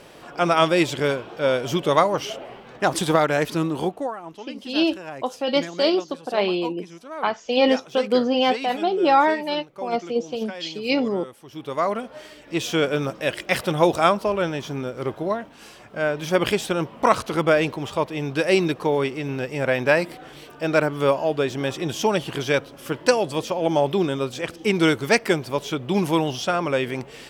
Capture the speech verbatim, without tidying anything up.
aan de aanwezige uh, Zoeterwouwers. Ja, het Zoeterwoude heeft een record aantal linkjes uitgereikt. Oferecer isso para eles. Assim eles produzem até melhor, né, com esse incentivo. Voor, voor Zoeterwoude is uh, een, echt een hoog aantal en is een uh, record. Uh, dus we hebben gisteren een prachtige bijeenkomst gehad in de Eendenkooi in, uh, in Rijndijk. En daar hebben we al deze mensen in het zonnetje gezet, verteld wat ze allemaal doen. En dat is echt indrukwekkend wat ze doen voor onze samenleving.